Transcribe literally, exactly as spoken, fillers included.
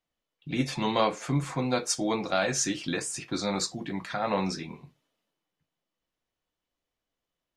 Lied Nummer fünfhundertzweiunddreißig lässt sich besonders gut im Kanon singen.